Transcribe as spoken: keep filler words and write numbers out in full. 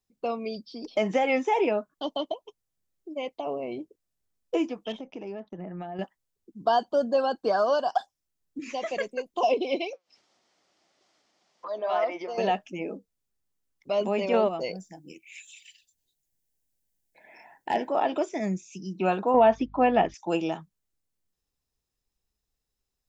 Tomichi. ¿En serio, en serio? Neta, güey. Ay, yo pensé que la iba a tener mala. Vatos de bateadora. Ya, pero sí está bien. Bueno, Vale, yo me usted. la creo. Va Voy usted, va yo, usted. vamos a ver. Algo, algo sencillo, algo básico de la escuela.